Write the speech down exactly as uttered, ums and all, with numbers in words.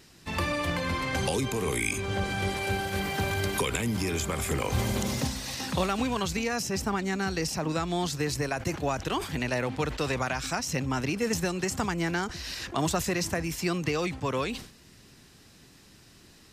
Hoy por hoy, con Ángeles Barceló. Hola, muy buenos días. Esta mañana les saludamos desde la T cuatro, en el aeropuerto de Barajas, en Madrid, y desde donde esta mañana vamos a hacer esta edición de Hoy por Hoy.